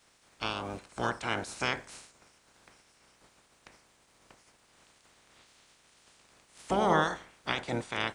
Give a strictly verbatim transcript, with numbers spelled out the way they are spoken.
and four times six. four I can factor